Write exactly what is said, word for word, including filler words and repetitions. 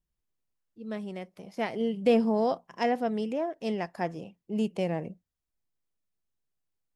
Imagínate, o sea, l- dejó a la familia en la calle, literal.